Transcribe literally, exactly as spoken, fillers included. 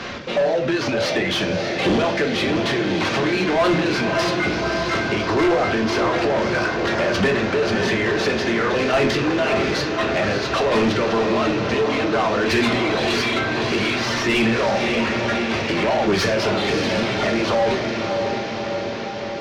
All Business Station welcomes you to Freed on Business. He grew up in South Florida, has been in business here since the early nineteen nineties, and has closed over one billion dollars in deals. He's seen it all. He always has an opinion, and he's always...